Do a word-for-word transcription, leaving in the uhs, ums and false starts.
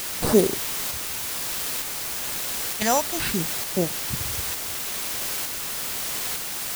Sí. Creo que sí. Sí.